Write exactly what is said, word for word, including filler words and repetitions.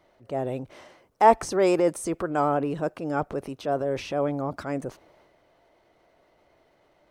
getting X-rated, super naughty, hooking up with each other, showing all kinds of